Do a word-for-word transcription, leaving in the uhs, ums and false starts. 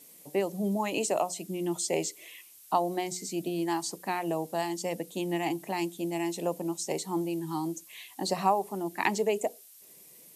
beeld. Hoe mooi is het als ik nu nog steeds oude mensen zie die naast elkaar lopen. En ze hebben kinderen en kleinkinderen. En ze lopen nog steeds hand in hand. En ze houden van elkaar. En ze weten